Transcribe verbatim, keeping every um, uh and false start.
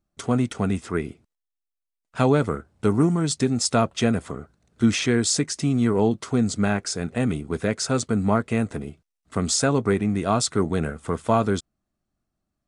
twenty twenty-three. However, the rumors didn't stop Jennifer, who shares sixteen-year-old twins Max and Emmy with ex-husband Mark Anthony, from celebrating the Oscar winner for Father's